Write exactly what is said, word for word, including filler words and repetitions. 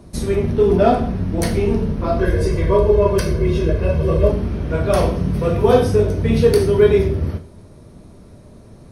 Swing two na walking pattern kasi kay bago pa yung patient na katulog, no? Nakaw. But once the patient is already